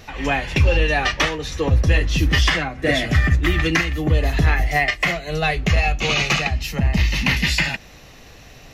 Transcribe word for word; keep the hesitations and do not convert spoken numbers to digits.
Wax, put it out, all the stores, bet you can shop that. Leave a nigga with a hot hat, frontin' like bad boy ain't got trash.